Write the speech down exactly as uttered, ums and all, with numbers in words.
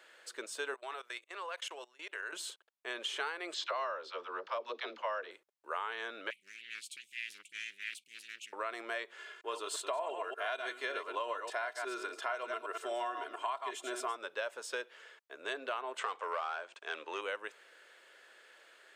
He's considered one of the intellectual leaders and shining stars of the Republican Party. Ryan May, running mate, was a stalwart advocate of lower taxes, entitlement reform, and hawkishness on the deficit. And then Donald Trump arrived and blew everything.